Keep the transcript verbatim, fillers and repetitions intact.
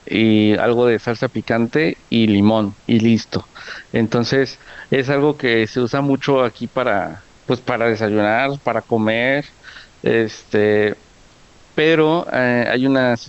y algo de salsa picante y limón y listo. Entonces es algo que se usa mucho aquí para, pues para desayunar, para comer, este, pero eh, hay una